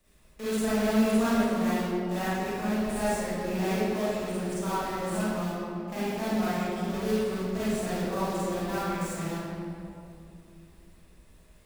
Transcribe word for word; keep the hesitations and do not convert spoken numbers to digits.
He was like only one of them that after becoming professor, the United Portuguese of his father and his uncle, Henry Dunbar, he believed to replace them always in the boundary stamp.